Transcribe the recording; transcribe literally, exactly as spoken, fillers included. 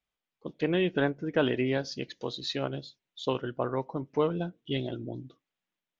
Contiene diferentes galerías y exposiciones sobre el barroco en Puebla y en el mundo.